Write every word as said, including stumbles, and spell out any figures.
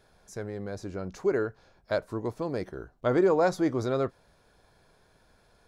Send me a message on Twitter at Frugal Filmmaker. My video last week was another